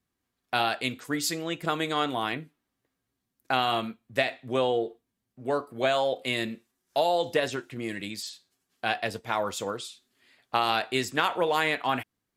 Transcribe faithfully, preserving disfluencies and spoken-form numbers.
uh, increasingly coming online um, that will work well in all desert communities uh, as a power source, uh, is not reliant on